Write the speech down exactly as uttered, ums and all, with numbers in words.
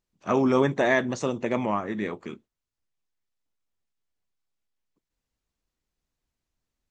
او لو انت قاعد مثلا تجمع عائلي او كده.